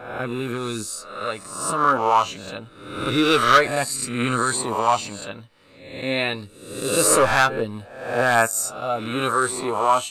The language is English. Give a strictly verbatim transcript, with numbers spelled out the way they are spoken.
I believe it was like somewhere in Washington. But he lived right next to the University of Washington. And it just so happened that uh, the University of Washington